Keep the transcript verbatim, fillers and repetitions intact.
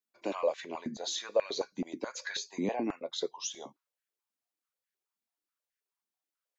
afectarà la finalització de les activitats que estigueren en execució.